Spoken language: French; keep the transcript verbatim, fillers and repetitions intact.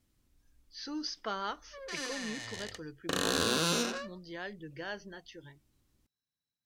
South Pars est connu pour être le plus grand gisement mondial de gaz naturel.